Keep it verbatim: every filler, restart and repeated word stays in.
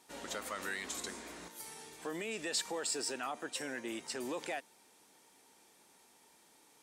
which I find very interesting. For me, this course is an opportunity to look at